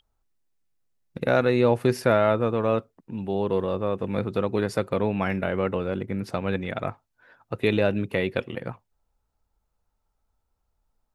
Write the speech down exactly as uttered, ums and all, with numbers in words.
यार ये ऑफिस से आया था, थोड़ा बोर हो रहा था, तो मैं सोच रहा हूँ कुछ ऐसा करूँ माइंड डाइवर्ट हो जाए, लेकिन समझ नहीं आ रहा। अकेले आदमी क्या ही कर लेगा।